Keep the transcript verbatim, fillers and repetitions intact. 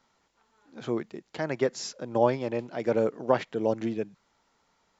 so it, it kind of gets annoying, and then I gotta rush the laundry the